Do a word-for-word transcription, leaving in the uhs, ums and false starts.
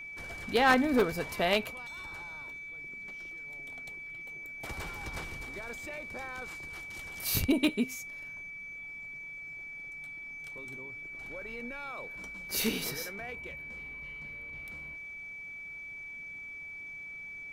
Yeah, I knew there was a tank. You gotta say, Paz. Jeez. Close the door. What do you know? Jesus. We're gonna make it.